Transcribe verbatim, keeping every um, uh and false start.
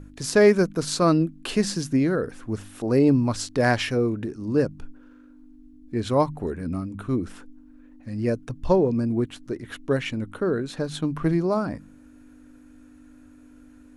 to say that the sun kisses the earth with flame-mustachioed lip is awkward and uncouth, and yet the poem in which the expression occurs has some pretty lines.